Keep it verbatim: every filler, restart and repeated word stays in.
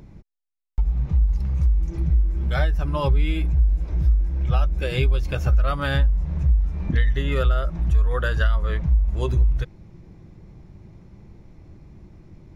Guys हम लोग अभी रात का एक बज का सत्रह में है। दिल्ली वाला जो रोड है जहाँ पे बोध घूमते